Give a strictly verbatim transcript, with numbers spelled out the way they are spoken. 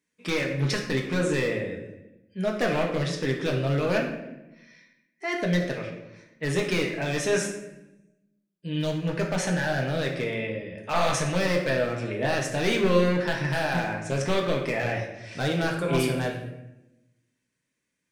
que muchas películas de... no terror, pero muchas películas no logran. Eh, también terror. Es de que a veces no, nunca pasa nada, ¿no? De que, oh, se muere, pero en realidad está vivo, jajaja. ¿Sabes? Como, como que, ay, no hay un arco emocional.